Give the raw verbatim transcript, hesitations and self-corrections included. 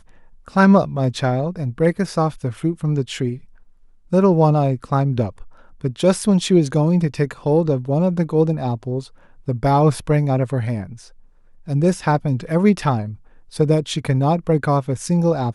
"Climb up, my child, and break us off the fruit from the tree." Little One-Eye climbed up, but just when she was going to take hold of one of the golden apples, the bough sprang out of her hands. And this happened every time, so that she could not break off a single apple.